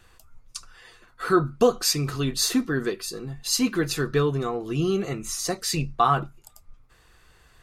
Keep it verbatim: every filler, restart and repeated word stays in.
Her books include Super Vixen: Secrets for Building a Lean and Sexy Body.